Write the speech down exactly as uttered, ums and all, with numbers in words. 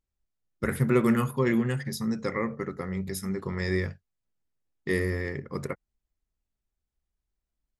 Por ejemplo, conozco algunas que son de terror, pero también que son de comedia. Eh, otras.